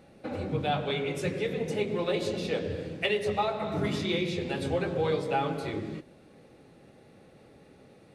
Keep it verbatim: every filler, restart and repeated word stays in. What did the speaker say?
People that way, it's a give and take relationship, and it's about appreciation. That's what it boils down to.